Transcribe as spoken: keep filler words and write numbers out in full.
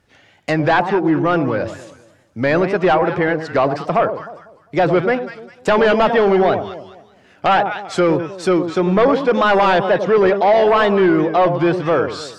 And that's what we run with. Man looks at the outward appearance, God looks at the heart. You guys with me? Tell me I'm not the only one. All right, so, so, so most of my life, that's really all I knew of this verse.